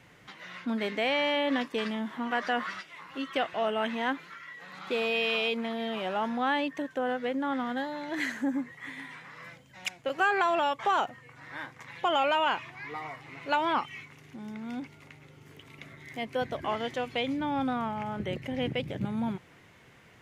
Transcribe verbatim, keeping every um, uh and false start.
muốn để để nó chơi nữa không có tao ít chỗ rồi nhá chơi nữa giờ lo mới tôi tôi bên nó nó nữa tôi có lâu rồi bỏ bỏ lâu lâu à lâu rồi để tôi tụi nó cho bên nó nó để cái bên chợ nó mầm